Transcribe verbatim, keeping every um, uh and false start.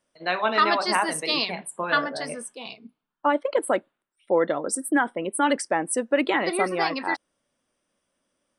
And I want to know what happened, but you can't spoil it, How much right? is this game? Oh, I think it's like four dollars. It's nothing. It's not expensive, but again, but it's on the iPad.